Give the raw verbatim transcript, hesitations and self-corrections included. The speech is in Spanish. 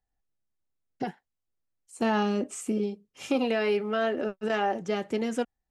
O sea, sí, le va a ir mal. O sea, ya tiene eso.